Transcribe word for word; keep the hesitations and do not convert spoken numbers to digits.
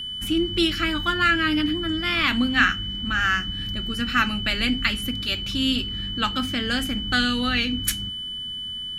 สิ้นปีใครเขาก็ลางานกันทั้งนั้นแหละมึงอ่ะมาเดี๋ยวกูจะพามึงไปเล่นไอซ์สเก็ตที่ Rockefeller Center เว้ย